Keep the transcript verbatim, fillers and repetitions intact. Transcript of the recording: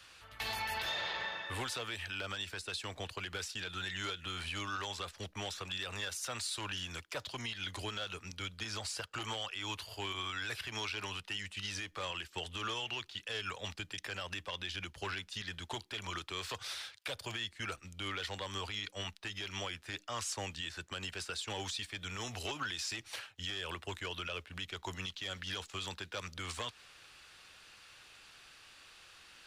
Vous le savez, la manifestation contre les bassines a donné lieu à de violents affrontements samedi dernier à Sainte-Soline. quatre mille grenades de désencerclement et autres lacrymogènes ont été utilisées par les forces de l'ordre qui, elles, ont été canardées par des jets de projectiles et de cocktails Molotov. Quatre véhicules de la gendarmerie ont également été incendiés. Cette manifestation a aussi fait de nombreux blessés. Hier, le procureur de la République a communiqué un bilan faisant état de vingt